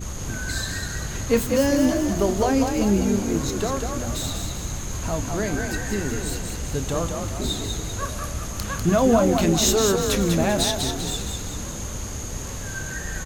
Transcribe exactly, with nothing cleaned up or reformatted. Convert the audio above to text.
If then the light in you is darkness, how great is the darkness? No one can serve two masters.